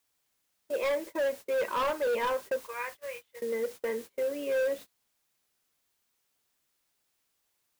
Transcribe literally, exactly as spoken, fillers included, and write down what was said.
He entered the army after graduation and spent two years